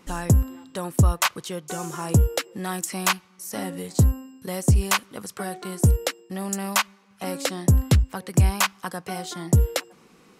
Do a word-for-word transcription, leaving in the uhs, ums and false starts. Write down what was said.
type. Don't fuck with your dumb hype. nineteen, savage. Last year, that was practice. New, new, action. Fuck the game, I got passion.